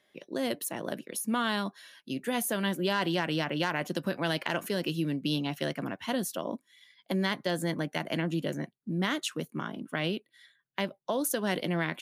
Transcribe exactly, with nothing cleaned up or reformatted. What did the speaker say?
your lips. I love your smile. You dress so nicely, yada, yada, yada, yada, to the point where like, I don't feel like a human being. I feel like I'm on a pedestal. And that doesn't like that energy doesn't match with mine. Right. I've also had interactions